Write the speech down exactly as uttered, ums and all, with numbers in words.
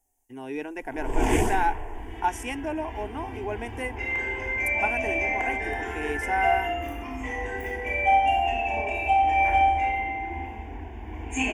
No debieron de cambiarlo. Pero ahorita, haciéndolo o no, igualmente van a tener el mismo rating, porque esa...